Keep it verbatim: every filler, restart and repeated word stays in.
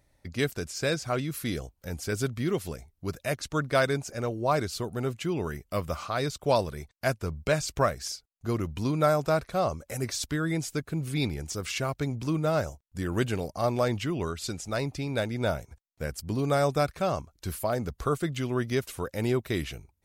A gift that says how you feel and says it beautifully, with expert guidance and a wide assortment of jewelry of the highest quality at the best price. Go to Blue Nile dot com and experience the convenience of shopping Blue Nile, the original online jeweler since nineteen ninety-nine. That's Blue Nile dot com to find the perfect jewelry gift for any occasion.